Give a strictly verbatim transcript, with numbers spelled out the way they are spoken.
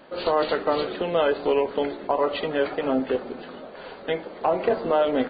Շարժականությունը այս ոլորտում առաջին հերթին անկեղծություն։ Մենք անկեղծ նայում ենք